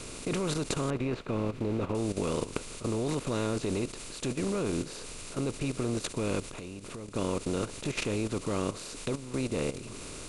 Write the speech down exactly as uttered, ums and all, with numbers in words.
It was the tidiest garden in the whole world, and all the flowers in it stood in rows, and the people in the square paid for a gardener to shave the grass every day.